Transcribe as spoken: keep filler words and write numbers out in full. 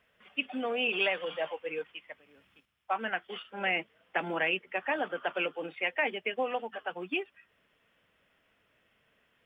Τι πνοή λέγονται από περιοχή σε περιοχή. Πάμε να ακούσουμε τα μωραΐτικα κάλαντα, τα πελοποννησιακά, γιατί εγώ λόγω καταγωγής